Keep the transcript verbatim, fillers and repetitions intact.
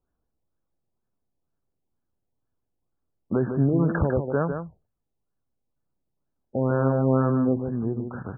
Welchen Nebencharakter? Ähm, welchen Nebencharakter?